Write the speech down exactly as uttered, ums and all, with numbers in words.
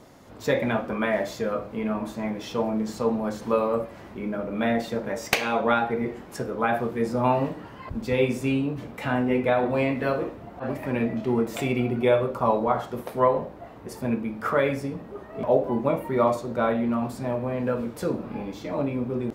checking out the mashup, you know what I'm saying, and showing this so much love. You know, the mashup has skyrocketed to the life of its own. Jay-Z, Kanye got wind of it. We finna do a C D together called Watch the Fro. It's finna be crazy. Oprah Winfrey also got, you know what I'm saying, wind of it too. And she don't even really